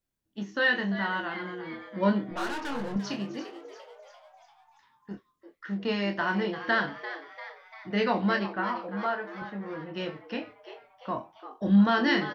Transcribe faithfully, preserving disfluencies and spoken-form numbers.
있어야 된다라는 원, 말하자면 원칙이지? 그, 그게 나는 일단 내가 엄마니까 엄마를 중심으로 얘기해 볼게. 그러니까 엄마는